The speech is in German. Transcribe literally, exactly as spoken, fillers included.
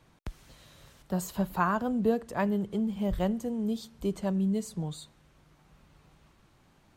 Das Verfahren birgt einen inhärenten Nichtdeterminismus.